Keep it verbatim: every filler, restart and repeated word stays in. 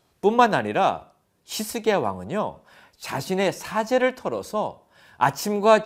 뿐만 아니라 히스기야 왕은요 자신의 사제를 털어서 아침과